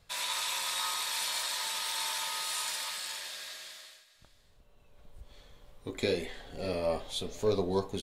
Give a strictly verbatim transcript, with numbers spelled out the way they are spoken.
Okay, uh, some further work was